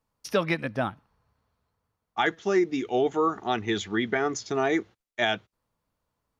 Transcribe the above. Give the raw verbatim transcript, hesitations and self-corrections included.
still getting it done. I played the over on his rebounds tonight at